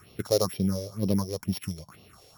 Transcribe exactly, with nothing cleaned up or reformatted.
deklarację na Adama Glapińskiego.